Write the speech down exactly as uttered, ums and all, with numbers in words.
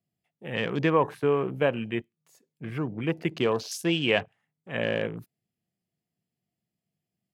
Eh, och det var också väldigt roligt tycker jag att se eh,